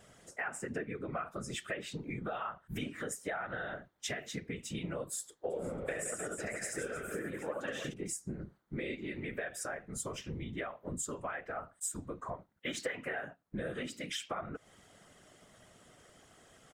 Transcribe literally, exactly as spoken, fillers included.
das erste Interview gemacht und sie sprechen über, wie Christiane ChatGPT nutzt, um bessere Texte für die unterschiedlichsten Medien wie Webseiten, Social Media und so weiter zu bekommen. Ich denke, eine richtig spannende